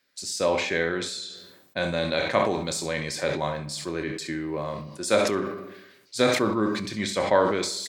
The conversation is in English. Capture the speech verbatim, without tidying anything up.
to sell shares, and then a couple of miscellaneous headlines related to um, the Zethler, Zethler Group continues to harvest